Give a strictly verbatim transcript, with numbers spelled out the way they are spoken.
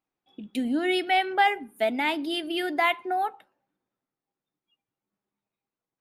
Do you remember when I gave you that note?